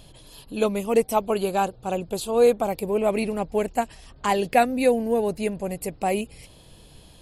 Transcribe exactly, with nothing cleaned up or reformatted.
Lo mejor está por llegar para el P S O E, para que vuelva a abrir una puerta al cambio, un nuevo tiempo en este país.